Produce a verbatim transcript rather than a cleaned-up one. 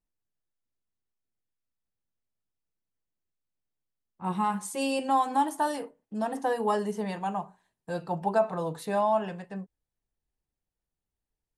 Ajá, sí, no, no han estado, i- no han estado igual, dice mi hermano, eh, con poca producción, le meten.